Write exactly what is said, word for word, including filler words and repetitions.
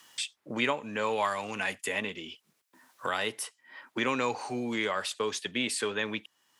we don't know our own identity, right? We don't know who we are supposed to be. So then we